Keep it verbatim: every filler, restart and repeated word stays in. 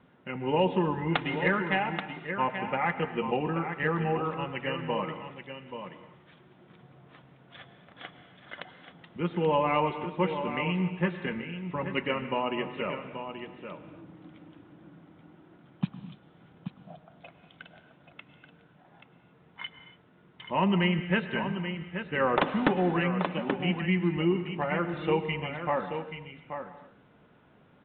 And we'll also remove the air cap off the back of the motor, air motor on the gun body. This will allow us to push the main piston from the gun body itself. On the main piston, there are two O-rings that would need to be removed prior to soaking these parts.